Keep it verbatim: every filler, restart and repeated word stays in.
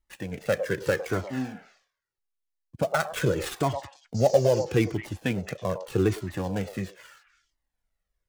et cetera, et cetera. Mm. But actually, stop. What I want people to think or to listen to on this is,